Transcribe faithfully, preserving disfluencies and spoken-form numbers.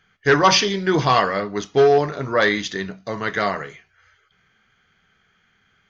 Hiroshi Nuhara was born and raised in Omagari.